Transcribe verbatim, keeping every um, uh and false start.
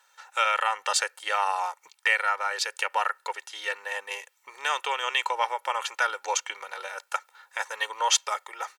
Rantaset ja Teräväiset ja Barkovit jne, niin ne on tuonut jo niin kova panoksen tälle vuosikymmenelle, että, että ne niin kuin nostaa kyllä